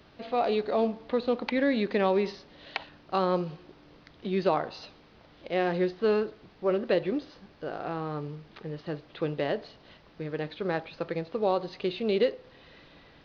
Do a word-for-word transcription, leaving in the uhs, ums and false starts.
your own personal computer, you can always um, use ours. Uh, here's the one of the bedrooms, um, and this has twin beds. We have an extra mattress up against the wall just in case you need it.